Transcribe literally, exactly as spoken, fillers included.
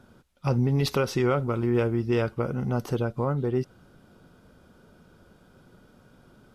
Administrazioak baliabideak banatzerakoan bereizi